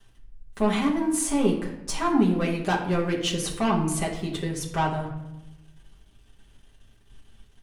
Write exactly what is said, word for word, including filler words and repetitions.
"For heaven's sake, tell me where you got your riches from," said he to his brother.